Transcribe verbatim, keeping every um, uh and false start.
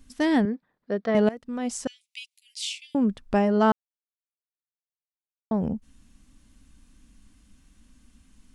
Then that I let myself be consumed by love.